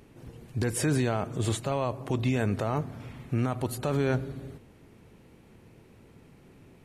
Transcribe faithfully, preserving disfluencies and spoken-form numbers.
Decyzja została podjęta na podstawie